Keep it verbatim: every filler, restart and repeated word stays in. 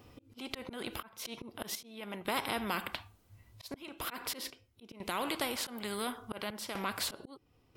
lige dykke ned i praktikken og sige, jamen hvad er magt? Sådan helt praktisk i din dagligdag som leder, hvordan ser magt så ud?